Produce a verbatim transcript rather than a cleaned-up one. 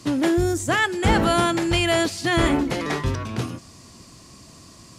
lose, I never need a shine.